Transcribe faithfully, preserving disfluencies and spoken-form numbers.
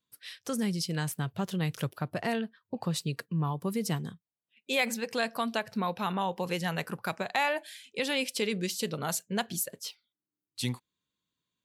to znajdziecie nas na patronite.pl ukośnik małopowiedziane. I jak zwykle kontakt małpa małopowiedziane kropka p l, jeżeli chcielibyście do nas napisać. Dziękuję.